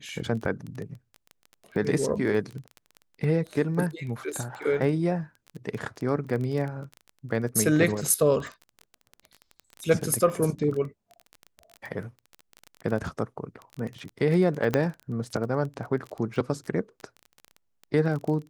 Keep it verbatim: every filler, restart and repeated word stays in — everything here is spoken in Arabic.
عشان تعدي الدنيا في ال حلو ربنا. اس كيو ال. ايه هي الكلمة اديك اس كيو ال المفتاحية لاختيار جميع بيانات من select الجدول؟ star select star select from table. حلو كده هتختار كله. ماشي. ايه هي الأداة المستخدمة لتحويل كود جافا سكريبت إلى كود